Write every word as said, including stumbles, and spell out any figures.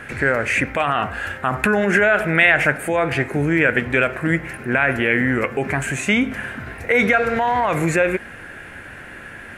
que je ne suis pas un, un plongeur, mais à chaque fois que j'ai couru avec de la pluie, là, il n'y a eu aucun souci. Également, vous avez